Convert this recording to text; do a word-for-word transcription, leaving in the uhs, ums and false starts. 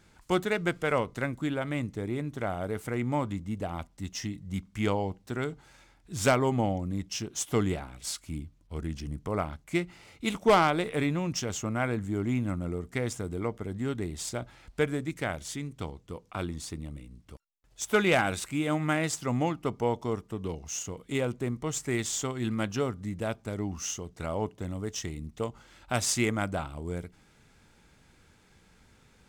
Potrebbe però tranquillamente rientrare fra i modi didattici di Piotr Salomonic Stoliarski, origini polacche, il quale rinuncia a suonare il violino nell'orchestra dell'Opera di Odessa per dedicarsi in toto all'insegnamento. Stoliarski è un maestro molto poco ortodosso e al tempo stesso il maggior didatta russo tra otto e novecento assieme ad Auer.